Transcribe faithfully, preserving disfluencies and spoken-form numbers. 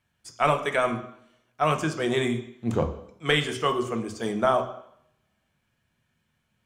I don't think I'm, I don't anticipate any okay. major struggles from this team. Now,